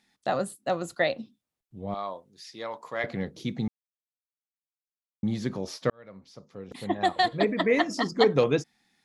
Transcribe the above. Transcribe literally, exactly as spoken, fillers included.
that was, that was great. Wow. The Seattle Kraken are keeping musical stardom for, for now. maybe, maybe this is good though. This